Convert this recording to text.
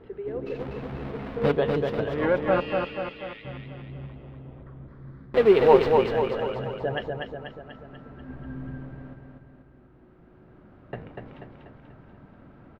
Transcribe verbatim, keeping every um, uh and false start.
To be open. Maybe, maybe, maybe it was. Damn it, damn it, damn it, damn it.